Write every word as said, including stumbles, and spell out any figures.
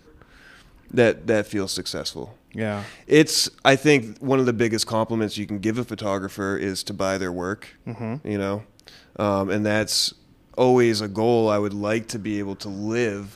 that that feels successful. Yeah. It's, I think one of the biggest compliments you can give a photographer is to buy their work, mm-hmm. you know, um, and that's always a goal I would like to be able to live